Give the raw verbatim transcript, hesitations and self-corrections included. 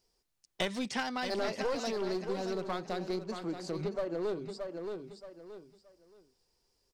Every time I and play... And unfortunately, like, we had another prime time game this week, so get ready to lose.